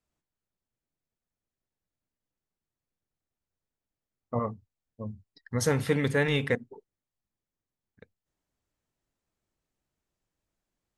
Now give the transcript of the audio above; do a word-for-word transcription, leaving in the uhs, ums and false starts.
اه. آه. مثلا فيلم تاني كان.